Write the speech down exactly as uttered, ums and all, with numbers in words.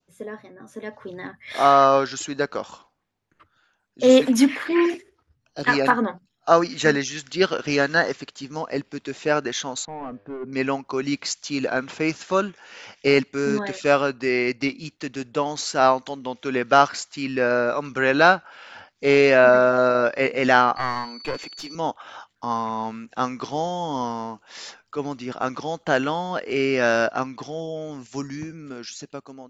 C'est la reine, hein, c'est la queen. Hein. Ah, je suis d'accord. Je Et suis... du coup... Ah, Rihanna. pardon. Ah oui, j'allais juste dire, Rihanna, effectivement, elle peut te faire des chansons un peu mélancoliques, style Unfaithful, et elle peut te Ouais, faire des, des hits de danse à entendre dans tous les bars, style euh, Umbrella, et ouais, euh, elle, elle a un, effectivement un, un grand, euh, comment dire, un grand talent et euh, un grand volume, je sais pas comment